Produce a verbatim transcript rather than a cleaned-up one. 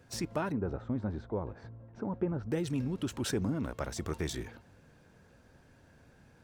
Se parem das ações nas escolas, são apenas dez minutos por semana para se proteger.